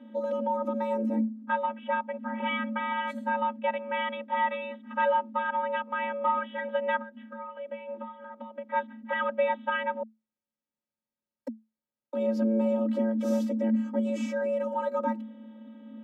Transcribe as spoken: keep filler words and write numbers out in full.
A little more of a man thing. I love shopping for handbags. I love getting mani-pedis. I love bottling up my emotions and never truly being vulnerable because that would be a sign of... As a male characteristic there. Are you sure you don't want to go back?